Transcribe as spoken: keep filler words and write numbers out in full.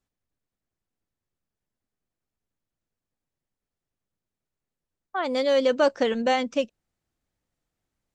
Aynen öyle bakarım. Ben tek